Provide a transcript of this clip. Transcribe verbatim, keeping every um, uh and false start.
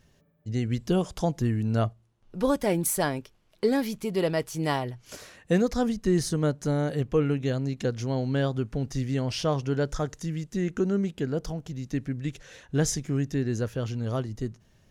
Il est huit heures trente et une. Bretagne cinq, l'invité de la matinale. Et notre invité ce matin est Paul Le Guernic, adjoint au maire de Pontivy en charge de l'attractivité économique, la tranquillité publique, la sécurité et les affaires générales.